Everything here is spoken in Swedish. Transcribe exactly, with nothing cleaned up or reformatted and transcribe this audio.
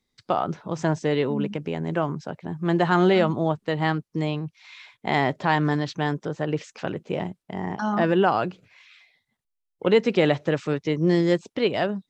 spad. Och sen så är det olika ben i de sakerna. Men det handlar ju om återhämtning, eh, time management och så här livskvalitet eh, ja. överlag. Och det tycker jag är lättare att få ut i ett nyhetsbrev.